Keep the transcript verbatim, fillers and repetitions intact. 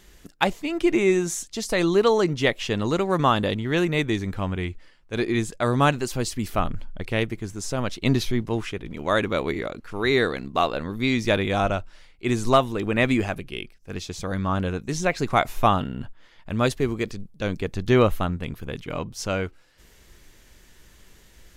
I think it is just a little injection, a little reminder, and you really need these in comedy, that it is a reminder that's supposed to be fun, okay? Because there's so much industry bullshit and you're worried about where your career and blah, blah, and reviews, yada, yada. It is lovely whenever you have a gig that it's just a reminder that this is actually quite fun. And most people get to don't get to do a fun thing for their job. So